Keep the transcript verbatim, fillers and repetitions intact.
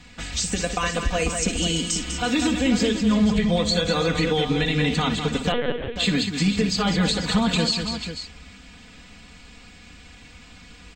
Just to find a place to eat. Now, these are things that normal people have said to other people many, many times, but the fact she was deep inside her subconscious.